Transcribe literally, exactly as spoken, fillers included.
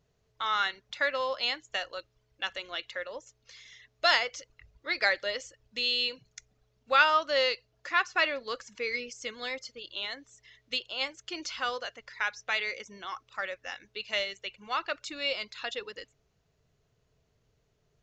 on turtle ants that look nothing like turtles. But regardless, the while the crab spider looks very similar to the ants, the ants can tell that the crab spider is not part of them because they can walk up to it and touch it with its